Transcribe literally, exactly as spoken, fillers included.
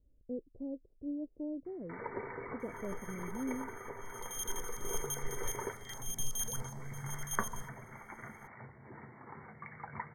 It takes three or four days to get both of them home.